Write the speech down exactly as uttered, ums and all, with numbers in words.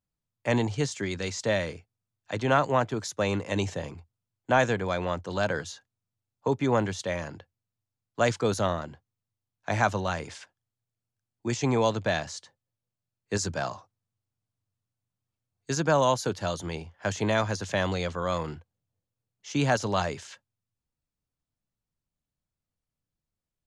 And in history they stay. I do not want to explain anything. Neither do I want the letters. Hope you understand. Life goes on. I have a life. Wishing you all the best. Isabel. Isabel also tells me how she now has a family of her own. She has a life.